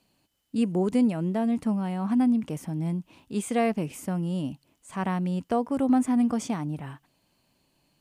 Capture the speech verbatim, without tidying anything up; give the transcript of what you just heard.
이 모든 연단을 통하여 하나님께서는 이스라엘 백성이 사람이 떡으로만 사는 것이 아니라